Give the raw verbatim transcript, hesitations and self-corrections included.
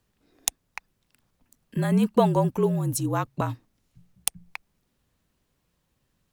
Nani kpongong klung onji wakpa.